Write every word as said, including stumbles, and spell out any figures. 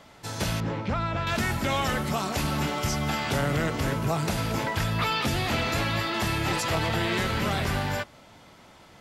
Caught out in dark clouds, let it be black. It's gonna be a bright.